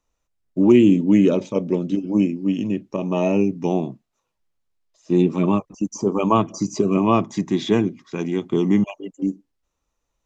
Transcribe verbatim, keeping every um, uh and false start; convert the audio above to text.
Oui, oui, Alpha Blondie, oui, oui, il n'est pas mal. Bon, c'est vraiment, à petite- c'est vraiment, à petite- c'est vraiment à petite échelle. C'est-à-dire que lui-même, il dit.